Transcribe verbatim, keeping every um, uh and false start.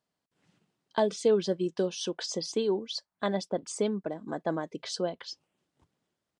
Els seus editors successius han estat sempre matemàtics suecs.